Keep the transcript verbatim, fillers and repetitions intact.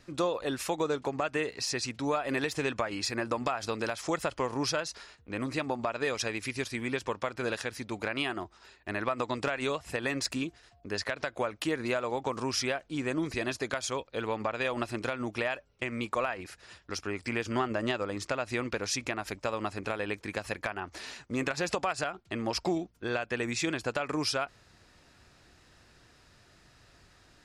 El foco del combate se sitúa en el este del país, en el Donbass, donde las fuerzas prorrusas denuncian bombardeos a edificios civiles por parte del ejército ucraniano. En el bando contrario, Zelensky descarta cualquier diálogo con Rusia y denuncia en este caso el bombardeo a una central nuclear en Mykolaiv. Los proyectiles no han dañado la instalación, pero sí que han afectado a una central eléctrica cercana. Mientras esto pasa, en Moscú, la televisión estatal rusa